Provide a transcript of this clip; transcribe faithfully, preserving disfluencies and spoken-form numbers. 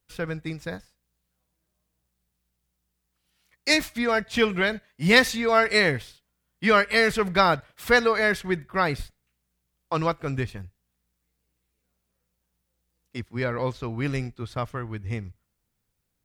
seventeen says? If you are children, yes, you are heirs. You are heirs of God, fellow heirs with Christ. On what condition? If we are also willing to suffer with Him.